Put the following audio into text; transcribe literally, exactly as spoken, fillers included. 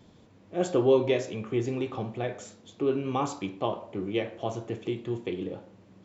As the world gets increasingly complex student must be taught to react positively to failure